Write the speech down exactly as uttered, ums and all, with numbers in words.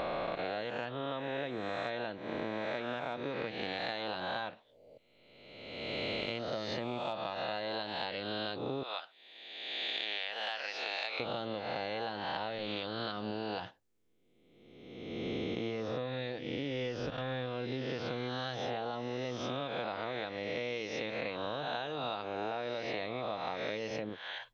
Entonces mi papá va a adelantar en una grúa. Resulta que cuando fue a adelantar venía una mula. Y eso me, y eso mejor dicho, eso me hacía la mula encima, pero obviamente se frenó tal, bajó la velocidad y mi papá pues se